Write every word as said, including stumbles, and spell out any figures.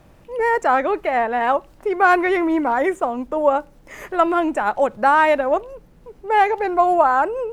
แม่จ๋าก็แก่แล้วที่บ้านก็ยังมีหมาอีกสองตัวลำพังจ๋าอดได้แต่ว่าแม่ก็เป็นเบาหวาน